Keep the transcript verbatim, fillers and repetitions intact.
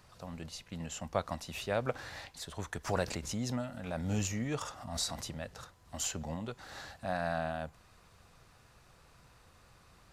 Un certain nombre de disciplines ne sont pas quantifiables. Il se trouve que pour l'athlétisme, la mesure en centimètres, en secondes, euh,